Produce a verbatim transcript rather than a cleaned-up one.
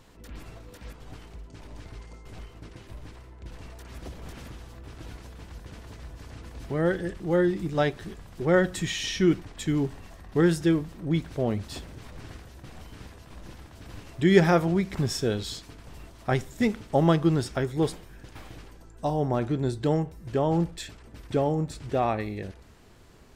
Where, where, like, where to shoot to? Where's the weak point? Do you have weaknesses? I think, oh my goodness, I've lost. Oh my goodness, don't, don't, don't die yet.